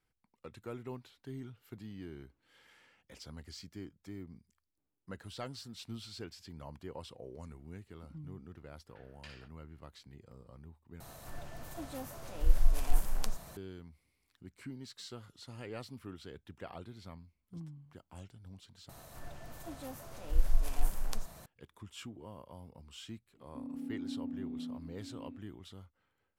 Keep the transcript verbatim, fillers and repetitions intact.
Og det gør lidt ondt, det hele, fordi øh, altså man kan sige, det, det, man kan jo sagtens snyde sig selv til at tænke, nå, men det er også over nu, ikke? Eller mm. nu, nu er det værste over, eller nu er vi vaccineret, og nu... Øh, lidt kynisk, så, så har jeg sådan en følelse af, at det bliver aldrig det samme. Mm. Altså, det bliver aldrig nogensinde det samme. At kultur og, og musik og fællesoplevelser og masseoplevelser